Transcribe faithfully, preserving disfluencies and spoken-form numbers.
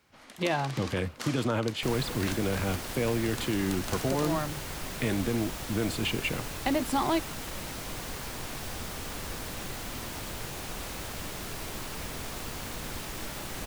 Yeah. Okay. He does not have a choice, or he's going to have failure to perform, perform. and then then it's a shit show. And it's not like